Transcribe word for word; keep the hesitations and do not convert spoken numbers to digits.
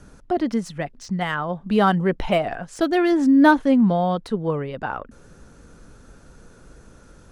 But it is wrecked now, beyond repair, so there is nothing more to worry about.